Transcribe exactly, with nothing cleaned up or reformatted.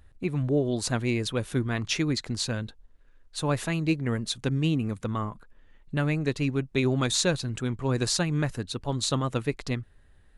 Even walls have ears where Fu Manchu is concerned, so I feigned ignorance of the meaning of the mark, knowing that he would be almost certain to employ the same methods upon some other victim.